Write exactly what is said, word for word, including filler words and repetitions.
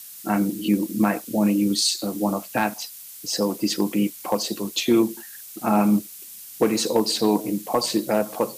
um, you might want to use uh, one of that. So this will be possible too. Um, what is also impossible, uh, po